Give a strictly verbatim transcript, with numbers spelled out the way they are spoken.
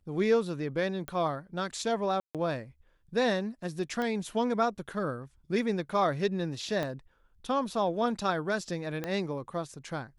The wheels of the abandoned car knocked several out of the way. Then, as the train swung about the curve, leaving the car hidden in the shed, Tom saw one tire resting at an angle across the track.